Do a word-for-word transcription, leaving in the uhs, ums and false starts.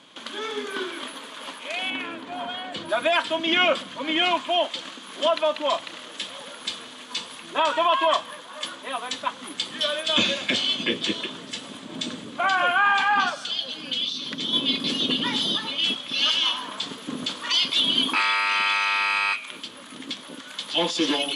La verte au milieu, au milieu, au fond. Droit devant toi. Là, devant toi. Merde, elle est partie. Allez là, allez là. Ah, ah, ah. trente secondes.